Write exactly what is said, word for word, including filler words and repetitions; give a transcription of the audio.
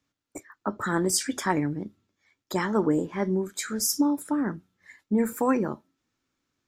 Upon his retirement, Galloway had moved to a small farm near Foyle.